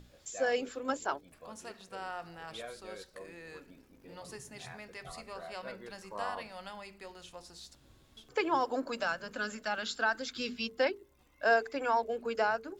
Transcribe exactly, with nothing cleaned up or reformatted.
essa informação. Conselhos dá às pessoas que, não sei se neste momento é possível realmente transitarem ou não aí pelas vossas estradas? Tenham algum cuidado a transitar as estradas, que evitem, uh, que tenham algum cuidado